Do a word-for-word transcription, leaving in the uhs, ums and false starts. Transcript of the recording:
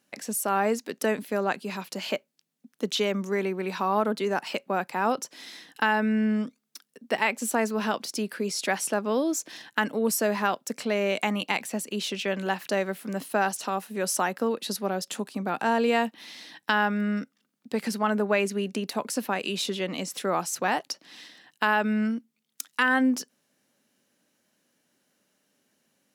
exercise, but don't feel like you have to hit the gym really, really hard or do that HIIT workout. Um, the exercise will help to decrease stress levels and also help to clear any excess estrogen left over from the first half of your cycle, which is what I was talking about earlier. Um, because one of the ways we detoxify estrogen is through our sweat. Um, and